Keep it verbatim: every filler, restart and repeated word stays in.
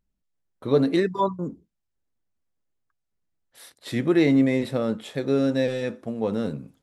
그거는 일본 지브리 애니메이션 최근에 본 거는